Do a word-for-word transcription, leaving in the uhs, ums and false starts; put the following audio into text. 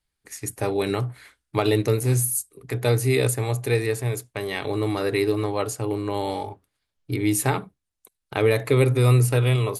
Sí está bueno. Vale, entonces, ¿qué tal si hacemos tres días en España? Uno Madrid, uno Barça, uno Ibiza. Habría que ver de dónde salen los